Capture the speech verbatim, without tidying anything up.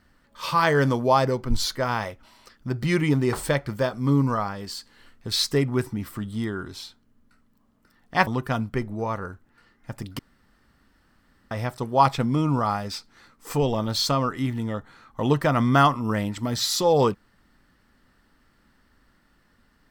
higher in the wide open sky. The beauty and the effect of that moonrise have stayed with me for years. I have to look on big water. I have to get, I have to watch a moonrise full on a summer evening, or, or look on a mountain range. My soul, it